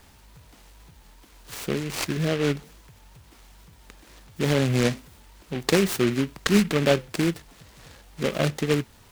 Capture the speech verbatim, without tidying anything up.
So if you have a you have it here. Okay, so you click on that kit, you activate